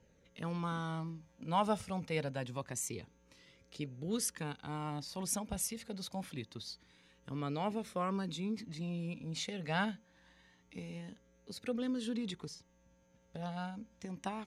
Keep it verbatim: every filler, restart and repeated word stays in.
É uma nova fronteira da advocacia, que busca a solução pacífica dos conflitos. É uma nova forma de, de enxergar é, os problemas jurídicos, para tentar